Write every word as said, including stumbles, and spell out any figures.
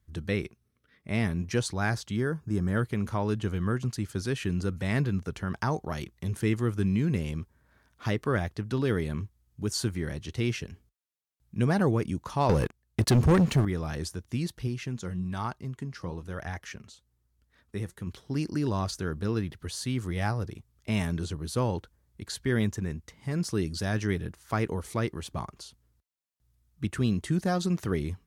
debate. And just last year, the American College of Emergency Physicians abandoned the term outright in favor of the new name, hyperactive delirium with severe agitation. No matter what you call it, it's important to realize that these patients are not in control of their actions. They have completely lost their ability to perceive reality and, as a result, experience an intensely exaggerated fight-or-flight response. Between two thousand three